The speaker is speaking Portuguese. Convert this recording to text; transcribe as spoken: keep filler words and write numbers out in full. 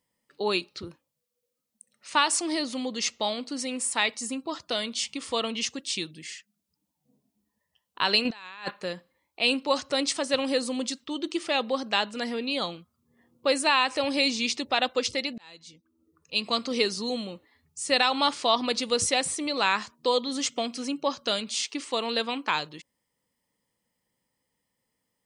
oito. Faça um resumo dos pontos e insights importantes que foram discutidos. Além da ata, é importante fazer um resumo de tudo que foi abordado na reunião, pois a ata é um registro para a posteridade, enquanto o resumo será uma forma de você assimilar todos os pontos importantes que foram levantados.